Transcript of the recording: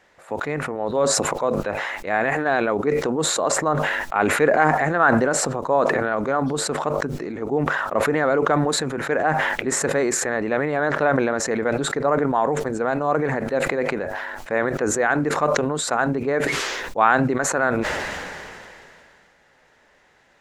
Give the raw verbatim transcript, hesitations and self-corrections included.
موفقين في موضوع الصفقات ده. يعني احنا لو جيت تبص اصلا على الفرقه، احنا ما عندناش صفقات. احنا لو جينا نبص في خط الهجوم، رافينيا بقاله كام موسم في الفرقه، لسه فايق السنه دي. لامين يامال طلع من اللمسيه. ليفاندوسكي ده راجل معروف من زمان ان هو راجل هداف كده كده، فاهم انت ازاي. عندي في خط النص عندي جافي، وعندي مثلا